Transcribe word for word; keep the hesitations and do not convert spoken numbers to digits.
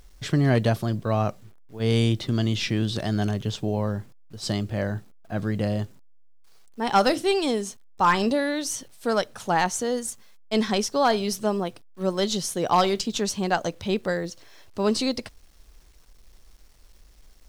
Freshman year, I definitely brought way too many shoes, and then I just wore the same pair every day. My other thing is binders for, like, classes. In high school, I used them, like, religiously. All your teachers hand out, like, papers. But once you get to